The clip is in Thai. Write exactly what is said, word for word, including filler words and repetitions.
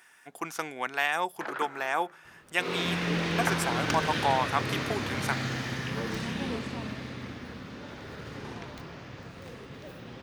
คุณสงวนแล้วคุณอุดมแล้วยังมีนักศึกษามทกครับที่พูดถึงสัง